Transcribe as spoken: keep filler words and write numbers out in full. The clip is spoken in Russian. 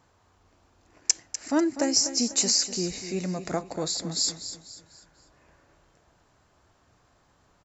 фантастические фильмы про космос